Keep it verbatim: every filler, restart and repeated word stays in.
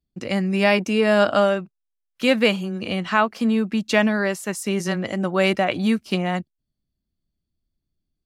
and the idea of giving and how can you be generous this season in the way that you can.